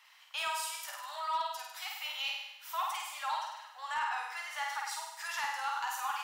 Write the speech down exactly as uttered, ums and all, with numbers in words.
Et ensuite, mon land préféré, Fantasyland. On a euh, que des attractions que j'adore, à savoir les